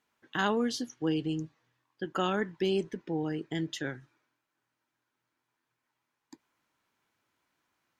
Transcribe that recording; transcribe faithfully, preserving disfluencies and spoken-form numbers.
After hours of waiting, the guard bade the boy enter.